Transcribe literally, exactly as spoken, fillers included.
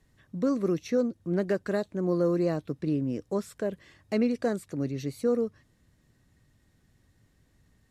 был вручен многократному лауреату премии «Оскар», американскому режиссеру